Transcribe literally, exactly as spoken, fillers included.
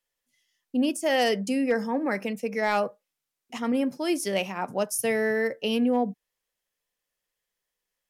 You need to do your homework and figure out how many employees do they have? What's their annual